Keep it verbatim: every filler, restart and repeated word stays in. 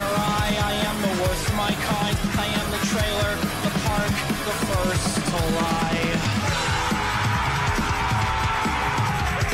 I, I am the worst of my kind. I am the trailer, the park, the first to lie.